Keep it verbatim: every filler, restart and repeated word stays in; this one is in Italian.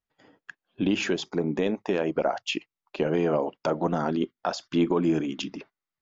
Liscio e splendente ai bracci, che aveva ottagonali a spigoli rigidi.